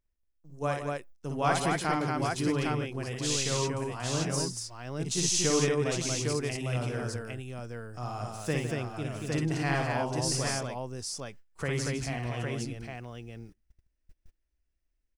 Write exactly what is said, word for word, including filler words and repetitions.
what, what the Watchmen comic was doing when it showed violence. violence. It just showed it like, like, showed it like any other, any other uh, thing. thing. You know, it didn't have all this, have all this like crazy, crazy paneling, crazy and, paneling and